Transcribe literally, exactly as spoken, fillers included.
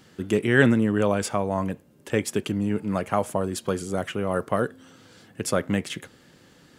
to get here, and then you realize how long it takes to commute and like how far these places actually are apart. It's like makes you